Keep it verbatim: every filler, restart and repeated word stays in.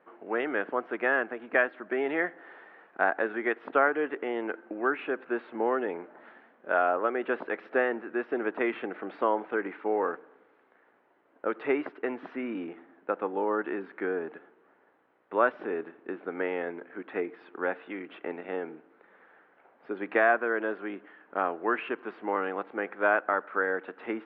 Weymouth. Once again, thank you guys for being here. Uh, as we get started in worship this morning, uh, let me just extend this invitation from Psalm thirty-four. "O taste and see that the Lord is good. Blessed is the man who takes refuge in him." So as we gather and as we uh, worship this morning, let's make that our prayer, to taste